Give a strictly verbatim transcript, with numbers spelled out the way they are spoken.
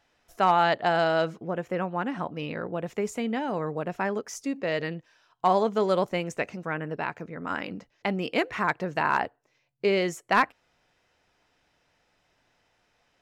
thought of what if they don't want to help me, or what if they say no, or what if I look stupid, and all of the little things that can run in the back of your mind. And the impact of that is that